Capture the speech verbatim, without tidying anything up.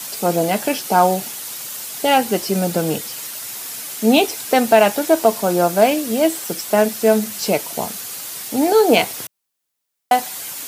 tworzenia kryształów. Teraz lecimy do miedzi. Miedź w temperaturze pokojowej jest substancją ciekłą. No nie.